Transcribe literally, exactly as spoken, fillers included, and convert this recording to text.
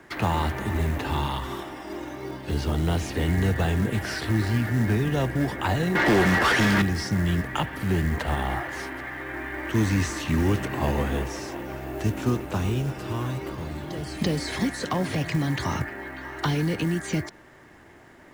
Start in den Tag. Besonders wenn du beim exklusiven Bilderbuch Album Pre-Listening abwinterst. Du siehst gut aus. Das wird dein Tag heute. Das Fritz Aufweckmantra. Eine Initiative.